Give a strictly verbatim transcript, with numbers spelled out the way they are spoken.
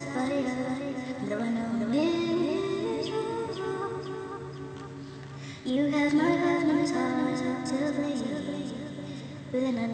Though I know it's wrong, you have my heart, my heart to bleed.